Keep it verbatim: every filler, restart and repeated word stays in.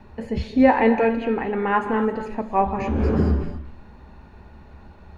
es sich hier eindeutig um eine Maßnahme des Verbraucherschutzes